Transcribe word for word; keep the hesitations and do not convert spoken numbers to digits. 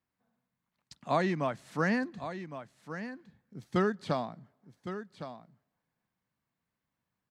Are you my friend? Are you my friend? The third time. The third time.